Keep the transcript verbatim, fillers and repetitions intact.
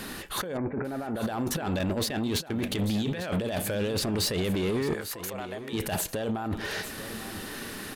Skönt att kunna vända den trenden, och sen just hur mycket vi behövde det, för som du säger, vi är ju fortfarande en bit efter, men